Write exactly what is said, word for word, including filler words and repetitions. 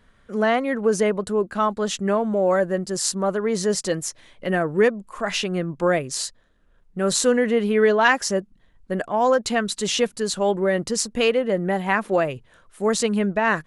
Lanyard was able to accomplish no more than to smother resistance in a rib-crushing embrace. No sooner did he relax it than all attempts to shift his hold were anticipated and met halfway, forcing him back